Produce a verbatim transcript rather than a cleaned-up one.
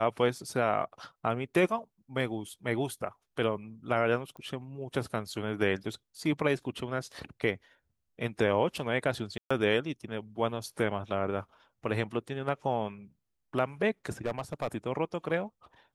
Ah, pues, o sea, a mí Tego me, gus- me gusta, pero la verdad no escuché muchas canciones de él. Yo sí por ahí escuché unas que entre ocho o nueve canciones de él y tiene buenos temas, la verdad. Por ejemplo, tiene una con Plan B que se llama Zapatito Roto, creo.